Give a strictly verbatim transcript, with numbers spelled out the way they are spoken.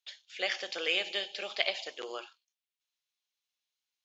Flecht it de leafde troch de efterdoar.